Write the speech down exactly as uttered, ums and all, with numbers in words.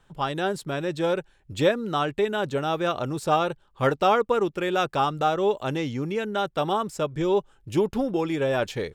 Finance manager જેમ નાલ્ટેના જણાવ્યા અનુસાર, હડતાળ પર ઉતરેલા કામદારો અને યુનિયનના તમામ સભ્યો જૂઠું બોલી રહ્યા છે.